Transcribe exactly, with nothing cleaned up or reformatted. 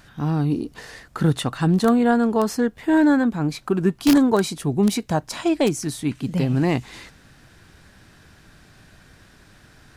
아, 그렇죠. 감정이라는 것을 표현하는 방식, 그리고 느끼는 것이 조금씩 다 차이가 있을 수 있기 네. 때문에